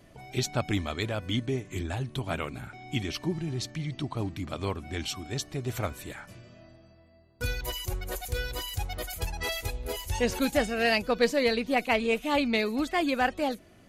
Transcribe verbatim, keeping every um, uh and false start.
Esta primavera vive el Alto Garona y descubre el espíritu cautivador del sudeste de Francia. Escuchas Herrera en COPE, soy Alicia Calleja y me gusta llevarte al